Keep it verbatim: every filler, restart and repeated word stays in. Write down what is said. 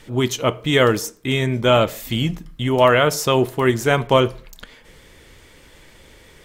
which appears in the feed U R L. So for example,